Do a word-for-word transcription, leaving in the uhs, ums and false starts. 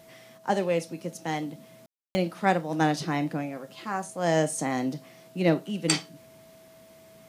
other ways we could spend an incredible amount of time going over cast lists and, you know, even